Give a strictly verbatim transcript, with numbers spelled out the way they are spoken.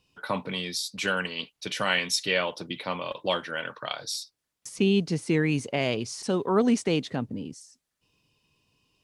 company's journey to try and scale to become a larger enterprise? Seed to Series A. So early stage companies.